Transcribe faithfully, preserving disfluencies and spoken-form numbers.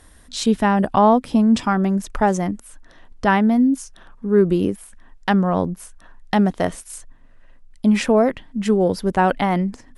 She found all King Charming's presents, diamonds, rubies, emeralds, amethysts, in short, jewels without end,